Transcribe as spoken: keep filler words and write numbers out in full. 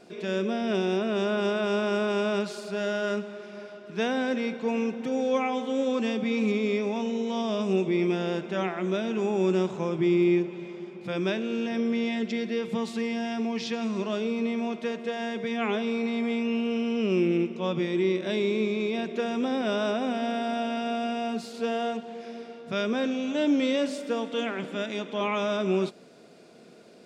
تماسا ذلكم توعظون به والله بما تعملون خبير. فمن لم يجد فصيام شهرين متتابعين من قبل أن يتماسا فمن لم يستطع فإطعام